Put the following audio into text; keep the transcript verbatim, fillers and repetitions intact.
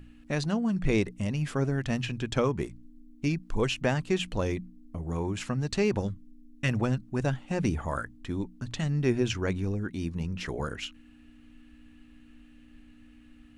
As no one paid any further attention to Toby, he pushed back his plate, arose from the table, and went with a heavy heart to attend to his regular evening chores.